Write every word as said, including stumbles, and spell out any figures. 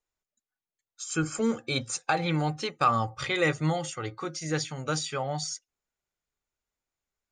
Ce fonds est alimenté par un prélèvement sur les cotisations d'assurance.